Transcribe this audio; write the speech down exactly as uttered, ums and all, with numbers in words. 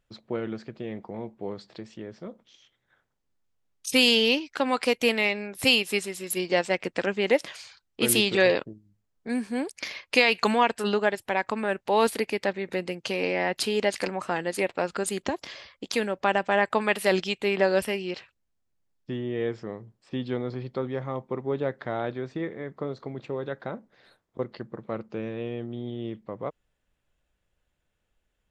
Los pueblos que tienen como postres y eso. Sí, como que tienen, sí, sí, sí, sí, sí, ya sé a qué te refieres. Y sí, yo, Pueblitos así. ujú, que hay como hartos lugares para comer postre, que también venden que achiras, que almojábanas, ciertas cositas, y que uno para para comerse alguito y luego seguir. Sí, eso. Sí, yo no sé si tú has viajado por Boyacá. Yo sí eh, conozco mucho Boyacá, porque por parte de mi papá